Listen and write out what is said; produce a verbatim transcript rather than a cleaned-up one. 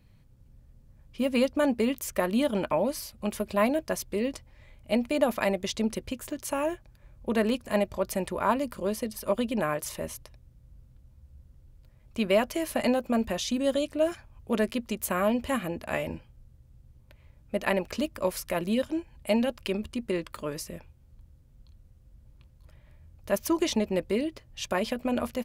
Hier wählt man Bild skalieren aus und verkleinert das Bild entweder auf eine bestimmte Pixelzahl oder legt eine prozentuale Größe des Originals fest. Die Werte verändert man per Schieberegler oder gibt die Zahlen per Hand ein. Mit einem Klick auf Skalieren ändert GIMP die Bildgröße. Das zugeschnittene Bild speichert man auf der